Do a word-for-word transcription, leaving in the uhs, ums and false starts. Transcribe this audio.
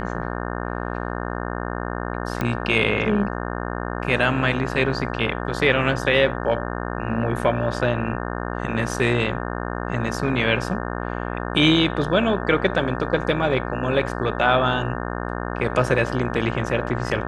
Sí, que, Sí. que era Miley Cyrus y que pues sí, era una estrella de pop muy famosa en, en ese, en ese universo. Y pues bueno, creo que también toca el tema de cómo la explotaban, qué pasaría si la inteligencia artificial